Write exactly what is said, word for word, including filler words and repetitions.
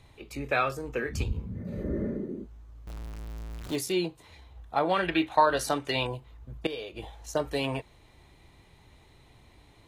two thousand thirteen. You see, I wanted to be part of something big, something